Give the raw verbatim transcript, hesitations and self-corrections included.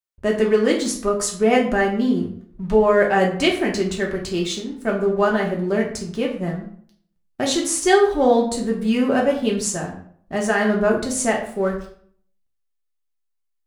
that the religious books read by me bore a different interpretation from the one I had learnt to give them, I should still hold to the view of ahimsa as I am about to set forth.